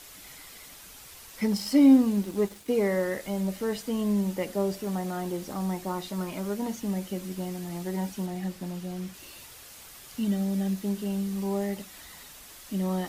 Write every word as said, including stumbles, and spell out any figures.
consumed with fear, and the first thing that goes through my mind is, oh my gosh, am I ever going to see my kids again? Am I ever going to see my husband again? You know, and I'm thinking, Lord, you know what,